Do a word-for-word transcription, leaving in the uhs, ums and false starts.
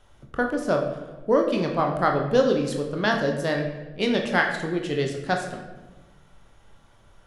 The purpose of working upon probabilities with the methods and in the tracks to which it is accustomed.